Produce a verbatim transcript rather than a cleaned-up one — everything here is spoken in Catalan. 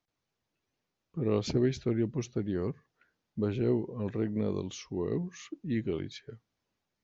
Per a la seva història posterior, vegeu el Regne dels Sueus i Galícia.